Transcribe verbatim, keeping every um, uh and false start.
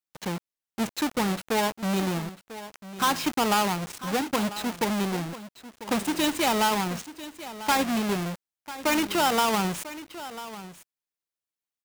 is two point four million. Hardship allowance one point two four million. Constituency allowance five million. Furniture allowance